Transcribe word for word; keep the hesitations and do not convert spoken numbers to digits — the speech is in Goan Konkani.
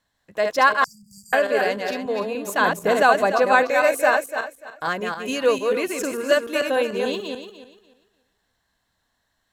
त्याच्या आदारविरांची मोहीम साध्य जावपाचे वाटेर आसा आनी ती रोखडीच सुरू जातली खंय न्ही.